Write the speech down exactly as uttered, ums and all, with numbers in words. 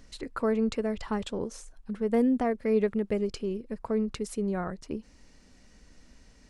according to their titles, and within their grade of nobility according to seniority.